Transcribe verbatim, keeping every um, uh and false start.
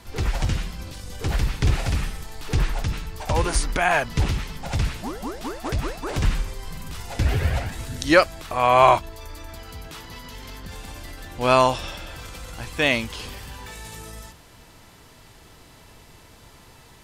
Oh, this is bad. Yep. Ah. Uh, well, I think